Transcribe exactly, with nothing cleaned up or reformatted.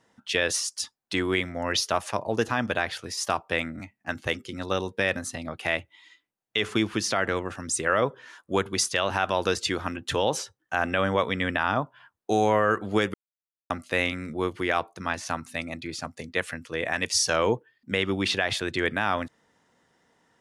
just doing more stuff all the time, but actually stopping and thinking a little bit and saying, okay, if we would start over from zero, would we still have all those two hundred tools, uh, knowing what we knew now? Or would we something, would we optimize something and do something differently? And if so, maybe we should actually do it now.